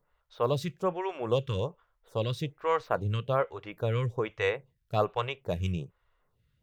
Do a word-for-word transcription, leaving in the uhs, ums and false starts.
চলচ্চিত্ৰবোৰো মূলতঃ চলচ্চিত্ৰৰ স্বাধীনতাৰ অধিকাৰৰ সৈতে কাল্পনিক কাহিনী।